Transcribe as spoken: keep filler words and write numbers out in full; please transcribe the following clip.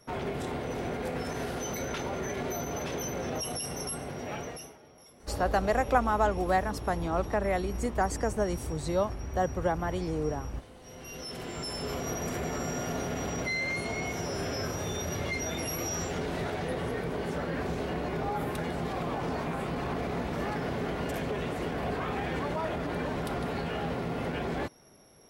També reclamava al govern espanyol que realitzi tasques de difusió del programari lliure.